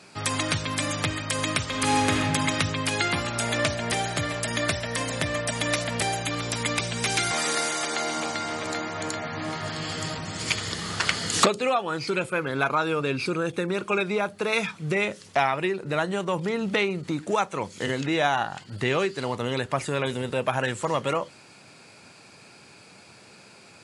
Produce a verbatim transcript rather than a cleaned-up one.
Continuamos en Sur F M, en la radio del sur, de este miércoles día tres de abril del año dos mil veinticuatro. En el día de hoy tenemos también el espacio del Ayuntamiento de Pájara Informa, pero